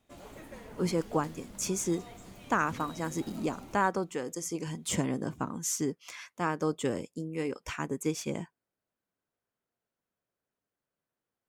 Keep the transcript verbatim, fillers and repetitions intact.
有些观点其实大方向是一样，大家都觉得这是一个很全人的方式，大家都觉得音乐有它的这些